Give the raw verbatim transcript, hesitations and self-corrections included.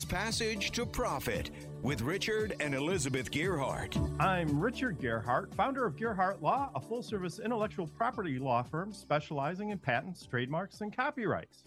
Passage to Profit with Richard and Elizabeth Gearhart. I'm Richard Gearhart, founder of Gearhart Law, a full-service intellectual property law firm specializing in patents, trademarks, and copyrights.